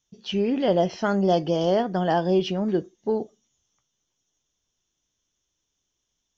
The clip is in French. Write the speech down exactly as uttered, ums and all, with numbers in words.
Il capitule à la fin de la guerre dans la région de Pau.